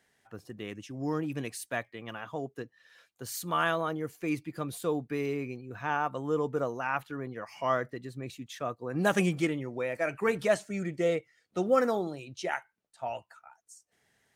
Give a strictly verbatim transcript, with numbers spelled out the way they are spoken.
today that you weren't even expecting. And I hope that the smile on your face becomes so big and you have a little bit of laughter in your heart that just makes you chuckle and nothing can get in your way. I got a great guest for you today, the one and only Jack Talcott.